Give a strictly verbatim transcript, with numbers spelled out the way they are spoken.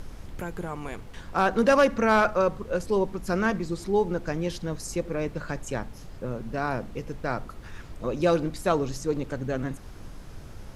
программы. А, ну давай про э, слово пацана, безусловно, конечно, все про это хотят. Э, да, это так. Я уже написала уже сегодня, когда она